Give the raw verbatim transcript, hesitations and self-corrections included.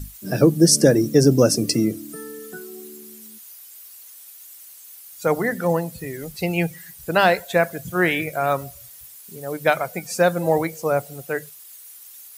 I hope this study is a blessing to you. So we're going to continue tonight, chapter three. Um, you know, we've got, I think, seven more weeks left in the third.